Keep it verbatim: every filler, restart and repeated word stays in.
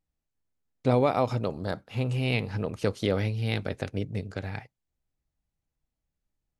เราว่าเอาขนมแบบแห้งๆขนมเคี้ยวๆแห้งๆไปสักนิดหนึ่งก็ได้